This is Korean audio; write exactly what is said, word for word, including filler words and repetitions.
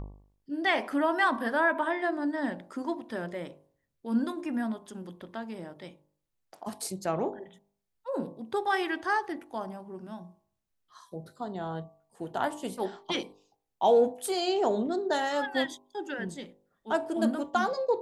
근데 그러면 배달알바 하려면은 그거부터 해야 돼. 원동기 면허증부터 따게 해야 돼. 아, 진짜로? 알지? 어, 오토바이를 타야 될 거 아니야, 그러면. 아, 어떡하냐. 그거 딸 수 있, 야, 아, 없지? 아, 없지. 없는데. 하면은 그거, 음. 시켜줘야지. 아, 어, 근데 그거 원동기. 따는